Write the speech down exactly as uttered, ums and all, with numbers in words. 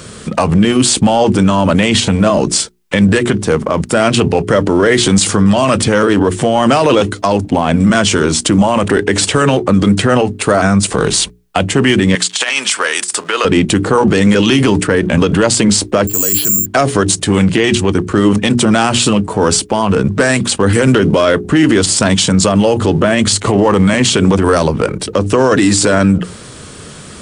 of new small denomination notes, indicative of tangible preparations for monetary reform. Alalik outlined measures to monitor external and internal transfers, attributing exchange rate stability to curbing illegal trade and addressing speculation. Efforts to engage with approved international correspondent banks were hindered by previous sanctions on local banks' coordination with relevant authorities and